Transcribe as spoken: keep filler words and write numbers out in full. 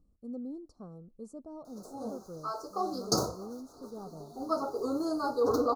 In the meantime, Isabel and Silverbridge were in the rooms together. 뭔가 자꾸 은은하게 올라.